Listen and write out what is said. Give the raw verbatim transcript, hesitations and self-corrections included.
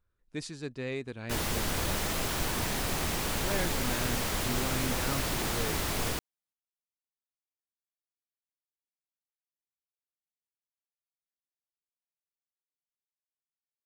This is a day that I have been. Where's the man who lying down to the grave?